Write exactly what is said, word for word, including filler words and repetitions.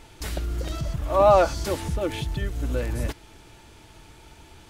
Oh, I feel so stupid laying here.